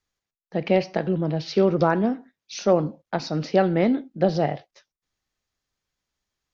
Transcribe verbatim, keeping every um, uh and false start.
D'aquesta aglomeració urbana són essencialment desert.